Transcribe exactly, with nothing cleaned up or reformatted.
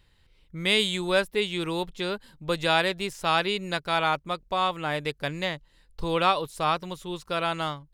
में यूऐस्स ते योरप च बजारै दी सारी नकारात्मक भावनाएं दे कन्नै थोह्ड़ा उत्साहत मसूस करा ना आं।